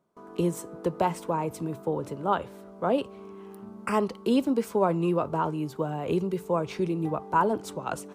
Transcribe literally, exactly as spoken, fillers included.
is the best way to move forward in life, right? And even before I knew what values were, even before I truly knew what balance was,